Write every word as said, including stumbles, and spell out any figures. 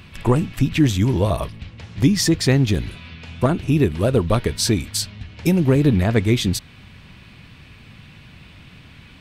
Great features you love: V six engine, front heated leather bucket seats, integrated navigation